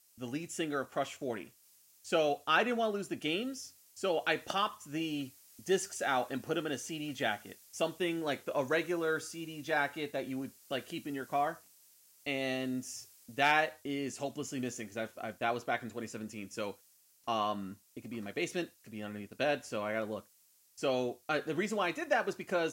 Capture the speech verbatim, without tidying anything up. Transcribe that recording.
the lead singer of Crush forty. So I didn't want to lose the games, so I popped the discs out and put them in a C D jacket. Something like a regular C D jacket that you would like keep in your car. And that is hopelessly missing because I've, I've, that was back in twenty seventeen. So um, it could be in my basement, it could be underneath the bed, so I gotta look. So uh, the reason why I did that was because